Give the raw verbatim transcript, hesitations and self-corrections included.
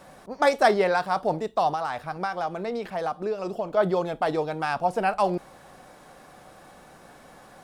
ไม่ใจเย็นแล้วครับผมติดต่อมาหลายครั้งมากแล้วมันไม่มีใครรับเรื่องแล้วทุกคนก็โยนกันไปโยนกันมาเพราะฉะนั้นเอา